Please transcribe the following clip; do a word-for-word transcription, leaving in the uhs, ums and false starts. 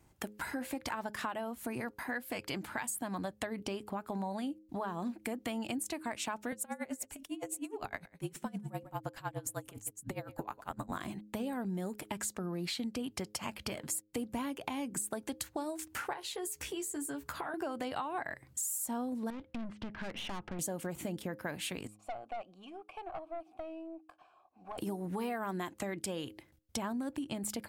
The perfect avocado for your perfect impress them on the third date guacamole? Well, good thing Instacart shoppers are as picky as you are. They find ripe avocados like it's their guac on the line. They are milk expiration date detectives. They bag eggs like the twelve precious pieces of cargo they are. So let Instacart shoppers overthink your groceries so that you can overthink what you'll wear on that third date. Download the Instacart